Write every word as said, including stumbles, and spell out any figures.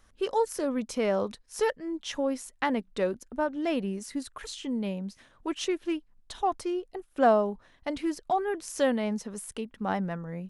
He also retailed certain choice anecdotes about ladies whose Christian names were chiefly Totty and Flo, and whose honoured surnames have escaped my memory.